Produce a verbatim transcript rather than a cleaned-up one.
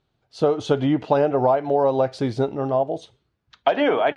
So, so do you plan to write more Alexei Zentner novels? I do. I